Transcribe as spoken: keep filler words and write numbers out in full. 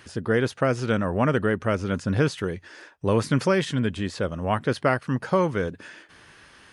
It's the greatest president or one of the great presidents in history. Lowest inflation in the G seven, walked us back from COVID.